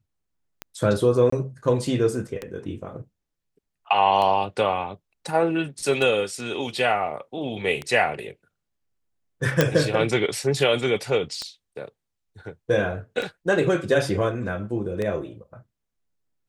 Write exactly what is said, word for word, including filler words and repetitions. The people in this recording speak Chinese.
传说中空气都是甜的地方。啊，对啊，它是真的是物价物美价廉，很喜欢这个，很喜欢这个特质。这样，对啊，那你会比较喜欢南部的料理吗？